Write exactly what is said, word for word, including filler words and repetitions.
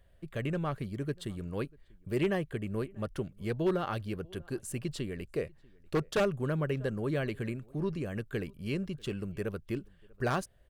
கடினமாக இறுகச் செய்யும் நோய், வெறிநாய்க்கடி நோய் மற்றும் எபோலா ஆகியவற்றுக்கு சிகிச்சை அளிக்க, தொற்றால் குணமடைந்த நோயாளிகளின் குருதி அணுக்களை ஏந்திச் செல்லும் திரவத்தில் பிளாஸ்மா